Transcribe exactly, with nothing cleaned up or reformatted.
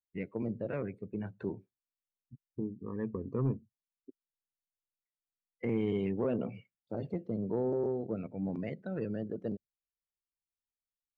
Quería comentar a ver qué opinas tú. Sí, vale, cuéntame. Eh, bueno, sabes que tengo, bueno, como meta, obviamente, tener